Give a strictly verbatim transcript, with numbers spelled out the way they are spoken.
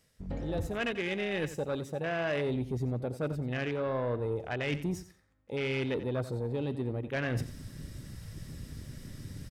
La semana que viene se realizará el vigésimo tercer seminario de ALAITIS, eh, de la Asociación Latinoamericana de